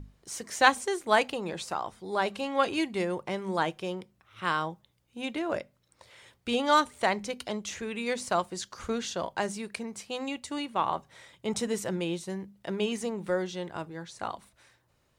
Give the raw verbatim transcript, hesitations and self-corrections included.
success is liking yourself, liking what you do, and liking how you do it. Being authentic and true to yourself is crucial as you continue to evolve into this amazing, amazing version of yourself.